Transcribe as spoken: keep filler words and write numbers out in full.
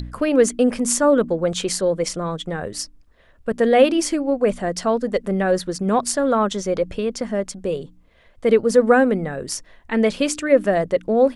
Queen was inconsolable when she saw this large nose, but the ladies who were with her told her that the nose was not so large as it appeared to her to be, that it was a Roman nose, and that history averred that all